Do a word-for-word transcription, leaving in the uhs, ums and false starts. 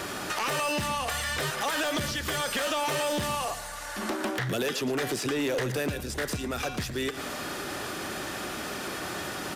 على الله انا ماشي فيها كده على الله. ما لقيتش منافس ليا قلت انافس نفسي ما حدش بيا.